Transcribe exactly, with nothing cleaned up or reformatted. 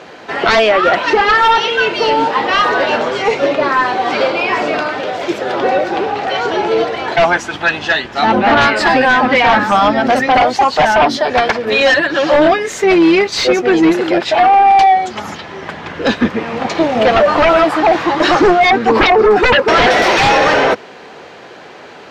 Ay, ay, ay. Ciao, amico! O carro restante pra gente aí, tá? Tá chegando, tá? Tá esperando só o pessoal chegar de vez. Olha isso aí, tinha o presente que eu tinha. Aquela coisa.